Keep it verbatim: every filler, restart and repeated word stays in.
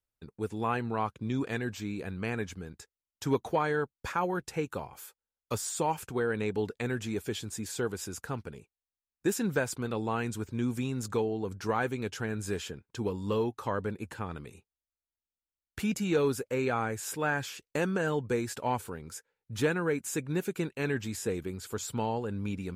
with Lime Rock New Energy and Management to acquire Power Takeoff, a software-enabled energy efficiency services company. This investment aligns with Nuveen's goal of driving a transition to a low-carbon economy. P T O's A I slash M L-based offerings generate significant energy savings for small and medium